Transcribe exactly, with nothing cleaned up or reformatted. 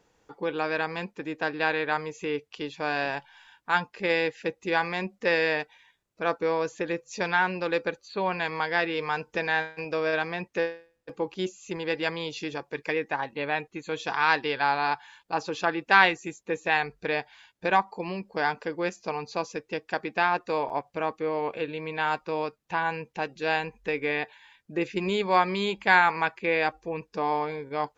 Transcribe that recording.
quella veramente di tagliare i rami secchi, cioè anche effettivamente proprio selezionando le persone e magari mantenendo veramente pochissimi veri amici, cioè per carità, gli eventi sociali, la, la- la socialità esiste sempre, però comunque anche questo non so se ti è capitato, ho proprio eliminato tanta gente che definivo amica, ma che appunto ho